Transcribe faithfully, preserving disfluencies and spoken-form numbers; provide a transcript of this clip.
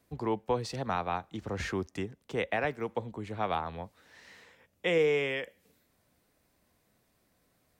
un gruppo che si chiamava I Prosciutti, che era il gruppo con cui giocavamo. E